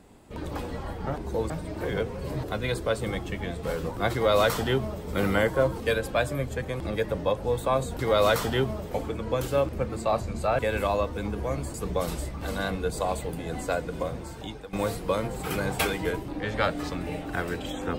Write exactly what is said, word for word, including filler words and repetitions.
Close. Very good. I think a spicy McChicken is better though. Actually, what I like to do in America, get a spicy McChicken and get the buffalo sauce. Actually, what I like to do, open the buns up, put the sauce inside, get it all up in the buns. It's the buns. And then the sauce will be inside the buns. Eat the moist buns and then it's really good. I just got some average stuff.